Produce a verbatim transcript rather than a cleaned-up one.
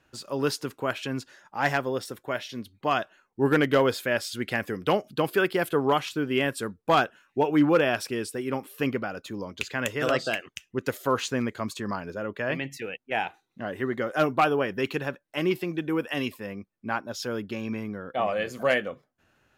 a list of questions. I have a list of questions, but we're going to go as fast as we can through them. Don't don't feel like you have to rush through the answer, but what we would ask is that you don't think about it too long. Just kind of hit I like us that. with the first thing that comes to your mind. Is that okay? I'm into it. Yeah. All right, here we go. Oh, by the way, they could have anything to do with anything, not necessarily gaming or. Oh, it's random.